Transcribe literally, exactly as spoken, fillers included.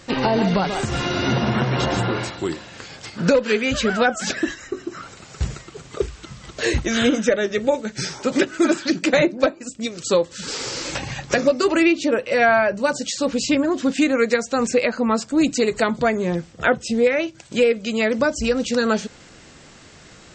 Альбац. Ой. Добрый вечер, двадцать... Извините, ради бога, тут развлекает Борис Немцов. Так вот, добрый вечер, двадцать часов и семь минут, в эфире радиостанции «Эхо Москвы» и телекомпания ар ти ви ай. Я Евгения Альбац, и я начинаю нашу...